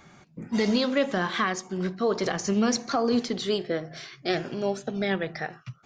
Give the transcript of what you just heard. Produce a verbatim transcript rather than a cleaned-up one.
The New River has been reported as the most polluted river in North America.